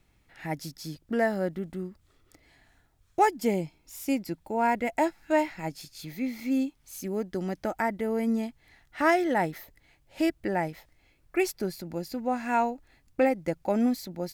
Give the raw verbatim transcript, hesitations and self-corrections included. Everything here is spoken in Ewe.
hadzidzi kple ɣeɖuɖu. Wodze si dukɔ aɖe eƒe hadzidzi vivi siwo dometɔ aɖewoe nye Highlife, Hiplife, Kristo subɔsubɔhawo kple dekɔnu subɔsubɔ